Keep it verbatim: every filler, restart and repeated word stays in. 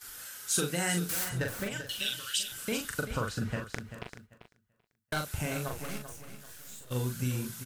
So then the family members think the person hit up paying a rent. So the